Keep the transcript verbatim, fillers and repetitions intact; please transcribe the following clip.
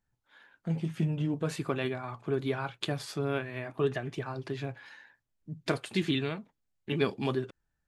Anche il film di Upa si collega a quello di Archias e a quello di Anti-Altrice. Tra tutti i film, il mio modo